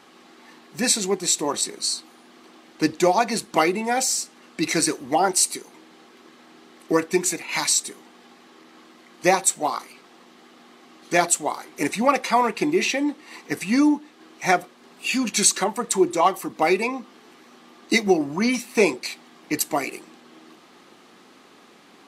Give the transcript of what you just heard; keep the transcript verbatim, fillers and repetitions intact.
This is what the story says. The dog is biting us because it wants to, or it thinks it has to. That's why. That's why. And if you want to counter condition, if you have huge discomfort to a dog for biting, it will rethink its biting.